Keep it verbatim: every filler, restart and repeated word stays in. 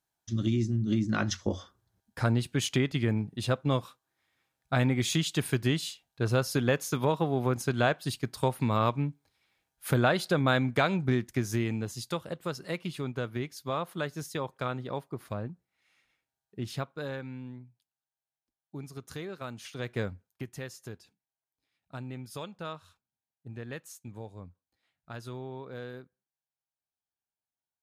ein riesen, riesen Anspruch. Kann ich bestätigen. Ich habe noch eine Geschichte für dich. Das hast du letzte Woche, wo wir uns in Leipzig getroffen haben, vielleicht an meinem Gangbild gesehen, dass ich doch etwas eckig unterwegs war. Vielleicht ist dir auch gar nicht aufgefallen. Ich habe ähm, unsere Trailrun-Strecke getestet. An dem Sonntag in der letzten Woche. Also äh,